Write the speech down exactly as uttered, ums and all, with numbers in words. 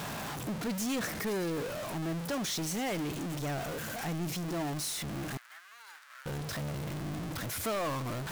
On peut dire qu'en même temps, chez elle, il y a à l'évidence un amour très, très fort